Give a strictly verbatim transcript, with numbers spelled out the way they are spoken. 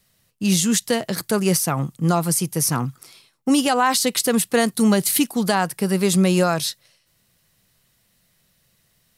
e justa retaliação. Nova citação. O Miguel acha que estamos perante uma dificuldade cada vez maior